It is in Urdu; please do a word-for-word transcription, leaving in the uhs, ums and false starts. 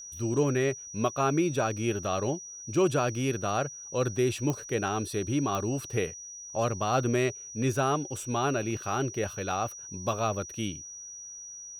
مزدوروں نے مقامی جاگیرداروں، جو جاگیردار اور دیشمکھ کے نام سے بھی معروف تھے، اور بعد میں نظام عثمان علی خان کے خلاف بغاوت کی۔